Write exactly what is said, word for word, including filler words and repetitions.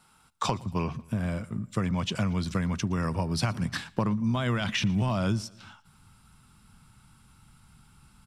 culpable uh, very much and was very much aware of what was happening. But my reaction was,